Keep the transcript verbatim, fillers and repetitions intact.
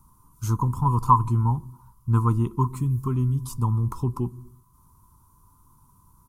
Je comprends votre argument, ne voyez aucune polémique dans mon propos.